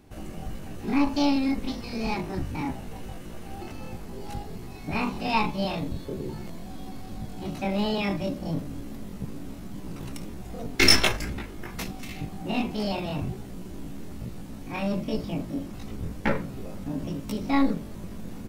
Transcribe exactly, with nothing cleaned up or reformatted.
Macie lubić dużo podstaw. Na co ja wiem? Wystawienie obytni. Nie pijemy. Ani pić obytni. Obytni są.